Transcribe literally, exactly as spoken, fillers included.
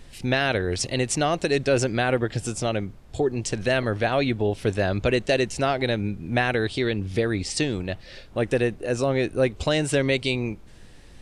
matters. And it's not that it doesn't matter because it's not important to them or valuable for them, but it, that it's not going to matter here and very soon. Like that it, as long as like plans they're making